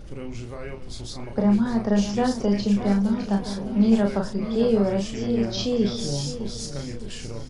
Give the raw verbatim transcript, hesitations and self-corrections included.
Прямая трансляция чемпионата мира по хоккею Россия-Чехия.